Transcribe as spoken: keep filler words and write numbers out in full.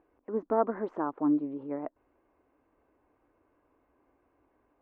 It was Barbara herself wanted you to hear it.